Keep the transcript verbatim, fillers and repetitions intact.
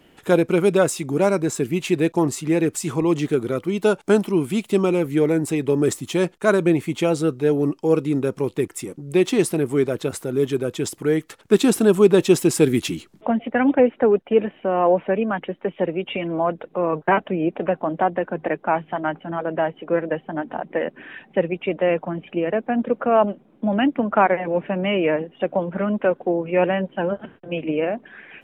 care prevede asigurarea de servicii de consiliere psihologică gratuită pentru victimele violenței domestice, care beneficiază de un ordin de protecție. De ce este nevoie de această lege, de acest proiect? De ce este nevoie de aceste servicii? Considerăm că este util să oferim aceste servicii în mod uh, gratuit, decontat de către Casa Națională de Asigurări de Sănătate, servicii de consiliere, pentru că în momentul în care o femeie se confruntă cu violență în familie,